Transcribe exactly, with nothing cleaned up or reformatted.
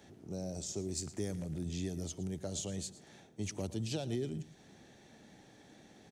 né, sobre esse tema do Dia das Comunicações, vinte e quatro de janeiro.